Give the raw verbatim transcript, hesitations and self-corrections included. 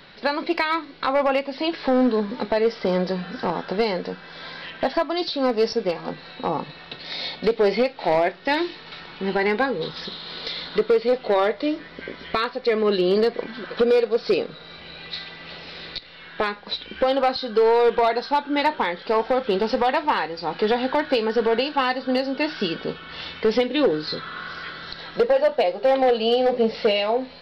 Pra não ficar a borboleta sem fundo aparecendo. Ó, tá vendo? Vai ficar bonitinho o avesso dela, ó. Depois recorta, agora é a bagunça. Depois recortem, passa a termolinda. Primeiro você põe no bastidor, borda só a primeira parte, que é o corpinho. Então você borda vários, ó, que eu já recortei, mas eu bordei vários no mesmo tecido, que eu sempre uso. Depois eu pego o termolim no pincel,